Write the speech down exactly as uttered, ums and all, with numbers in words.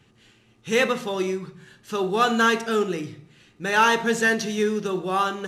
Here before you, for one night only, may I present to you the one